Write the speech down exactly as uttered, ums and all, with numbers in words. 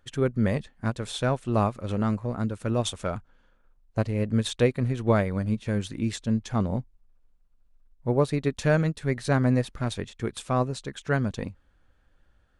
to admit, out of self-love as an uncle and a philosopher, that he had mistaken his way when he chose the eastern tunnel? Or was he determined to examine this passage to its farthest extremity?